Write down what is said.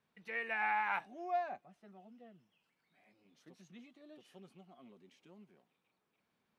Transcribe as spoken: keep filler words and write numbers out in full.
Idylle! Ruhe! Was denn, warum denn? Mensch, willst du es nicht, idyllisch? Dort vorne ist noch ein Angler, den stören wir.